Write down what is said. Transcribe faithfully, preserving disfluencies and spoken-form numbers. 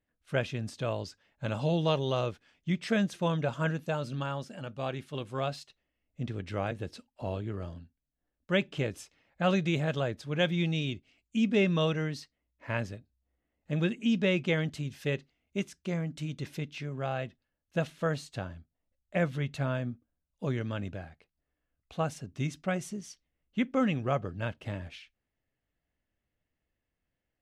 fresh installs, and a whole lot of love, you transformed one hundred thousand miles and a body full of rust into a drive that's all your own. Brake kits, L E D headlights, whatever you need, eBay Motors has it. And with eBay Guaranteed Fit, it's guaranteed to fit your ride the first time, every time, or your money back. Plus, at these prices, you're burning rubber, not cash.